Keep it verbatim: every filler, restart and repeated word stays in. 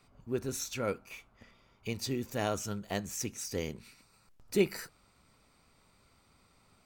with a stroke in two thousand sixteen. Dick